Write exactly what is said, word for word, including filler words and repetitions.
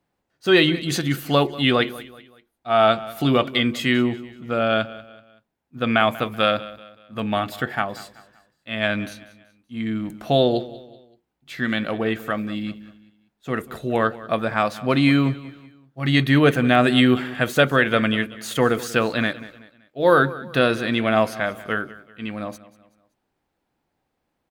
So yeah, you, you said you float, you like uh, flew up into the the mouth of the the monster house, and you pull Truman away from the sort of core of the house. What do you what do you do with him now that you have separated him and you're sort of still in it? Or does anyone else have, or anyone else?